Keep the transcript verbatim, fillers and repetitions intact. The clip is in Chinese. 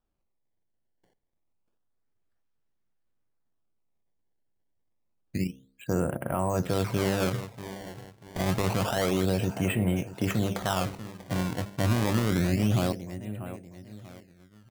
是的，然后就是工作室还有一个是迪士尼，迪士尼 Plus，嗯，然后我们里面经常有，里面经常有。